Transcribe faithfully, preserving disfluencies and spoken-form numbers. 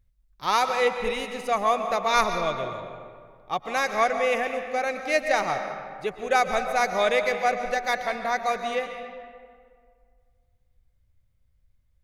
आब एहि फ्रिजसँ हम तबाह भऽ गेलहुँ। अपना घरमे एहन उपकरण के चाहत जे पूरा भनसाघरेकेँ बर्फ जकाँ ठंढा कऽ दियै?